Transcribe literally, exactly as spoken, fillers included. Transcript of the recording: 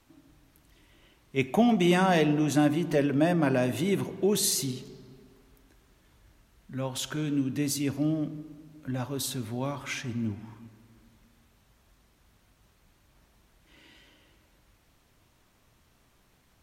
Et combien elle nous invite elle-même à la vivre aussi lorsque nous désirons la recevoir chez nous.